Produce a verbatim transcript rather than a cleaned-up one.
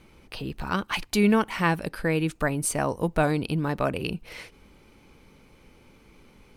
keeper. I do not have a creative brain cell or bone in my body.